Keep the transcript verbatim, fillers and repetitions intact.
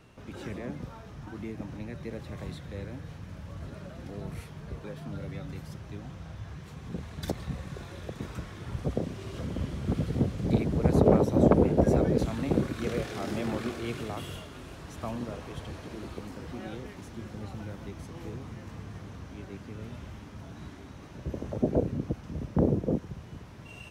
पीछे है Goodyear company का तेरह छठा स्क्वायर है और डेकोरेशन वगैरह भी आप देख सकते हो। एक बरस बारह सात सौ पैंतीस आपके सामने ये हार्मे मॉडल एक लाख सतावन हज़ार के स्ट्रक्चर की बुकिंग करती हुई है। इसकी इंफॉर्मेशन भी आप देख सकते हो। ये देखिए भाई